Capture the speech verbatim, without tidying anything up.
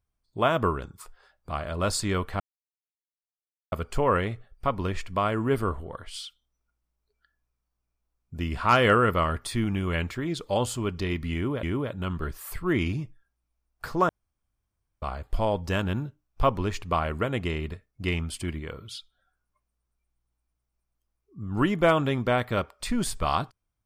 Labyrinth by Alessio Cavatore, published by Riverhorse. The higher of our two new entries, also a debut at number three, Clem by Paul Dennen, published by Renegade Game Studios. Rebounding back up two spots